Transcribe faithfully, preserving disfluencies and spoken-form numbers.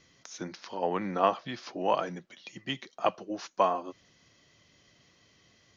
Sind Frauen nach wie vor eine beliebig abrufbare